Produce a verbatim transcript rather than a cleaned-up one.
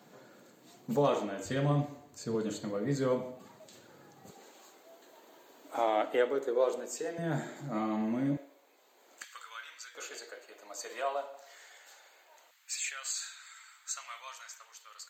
Важная тема сегодняшнего видео. И об этой важной теме мы поговорим. Запишите какие-то материалы. Сейчас самое важное из того, что я расскажу.